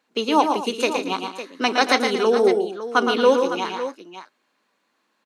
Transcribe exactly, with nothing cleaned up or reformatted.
ปีที่หกปีที่เจ็ดอย่างเงี้ยมันก็จะมีลูกพอมีลูกอย่างเงี้ย